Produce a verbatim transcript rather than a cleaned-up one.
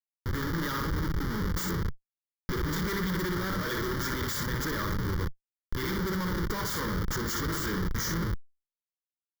Ödevinin yardımcı bulunması. Yapıcı geri bildirimler algoritması geliştirmekte yardımcı olur. Geri bildirim aldıktan sonra çalışma üzerine düşünün.